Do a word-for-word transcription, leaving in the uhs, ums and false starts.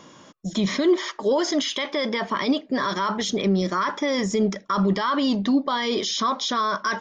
Die fünf großen Städte der Vereinigten Arabischen Emirate sind Abu Dhabi, Dubai, Schardscha,